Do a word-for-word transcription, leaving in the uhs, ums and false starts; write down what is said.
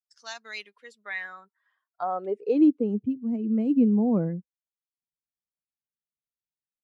collaborator Chris Brown. Um, if anything, people hate Megan more.